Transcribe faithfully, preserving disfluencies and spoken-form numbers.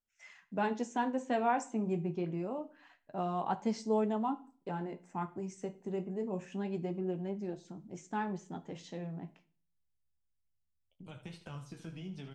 Bence sen de seversin gibi geliyor. Ee, Ateşle oynamak yani farklı hissettirebilir, hoşuna gidebilir. Ne diyorsun? İster misin ateş çevirmek? Ateş dansçısı deyince